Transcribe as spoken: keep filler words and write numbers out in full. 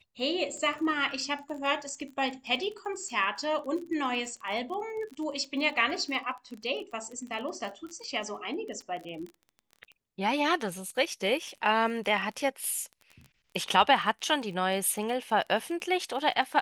Hey, sag mal, ich habe gehört, es gibt bald Paddy-Konzerte und ein neues Album. Du, ich bin ja gar nicht mehr up to date. Was ist denn da los? Da tut sich ja so einiges bei dem. Ja, ja, das ist richtig. Ähm, der hat jetzt, ich glaube, er hat schon die neue Single veröffentlicht oder er